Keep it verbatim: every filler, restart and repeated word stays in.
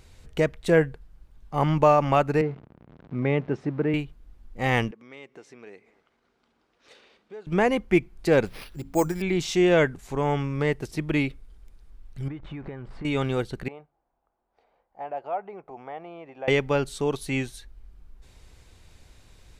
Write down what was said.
captured Amba Madre, Mein Tasibri, and Mein Tasimre. Many pictures reportedly shared from Mein Tasibri, which you can see on your screen, and according to many reliable sources,